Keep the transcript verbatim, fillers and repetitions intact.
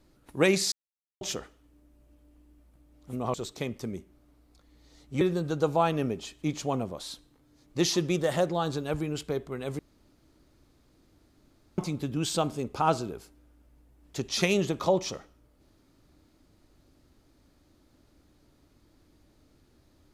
Race culture. I don't know how it just came to me. You did in the divine image, each one of us. This should be the headlines in every newspaper and every wanting to do something positive, to change the culture.